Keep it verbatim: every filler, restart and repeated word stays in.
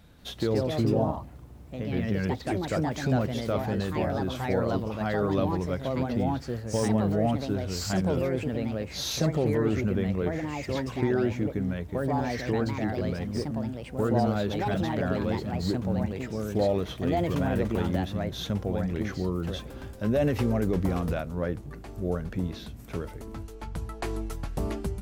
Still, still too long. long. And, and, and it's, it's got, got too much, too much stuff in it. Higher level, higher level of higher level of expertise. What one wants is a simple version of English. Simple version of English, as clear as you can make it, organized, transparently, organized, transparently, and written flawlessly, grammatically, using simple English words. And then if you want to go beyond that and write War and Peace, terrific.